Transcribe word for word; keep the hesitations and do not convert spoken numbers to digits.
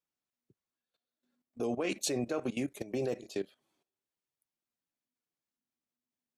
The weights in W can be negative.